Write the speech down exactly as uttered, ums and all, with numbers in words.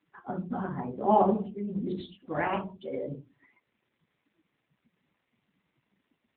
abide, all three distracted.